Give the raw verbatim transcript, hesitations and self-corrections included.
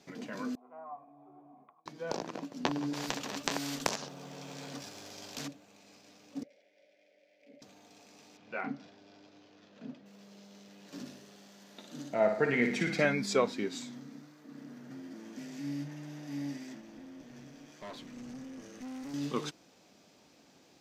the camera. See that? That. Uh, printing at two ten Celsius. Awesome. Looks